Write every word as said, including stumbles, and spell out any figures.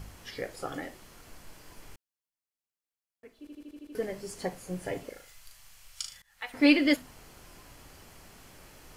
strips on it. And it just tucks inside here. I've created this